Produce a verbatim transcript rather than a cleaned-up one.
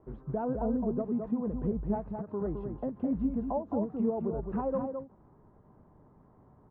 Valid only with W two and a paid tax preparation. M K G can also hook you up with a title,